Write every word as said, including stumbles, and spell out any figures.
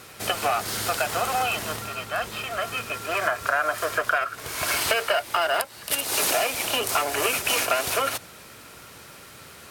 два, по которому идут передачи на десяти иностранных языках. Это арабский, китайский, английский, французский.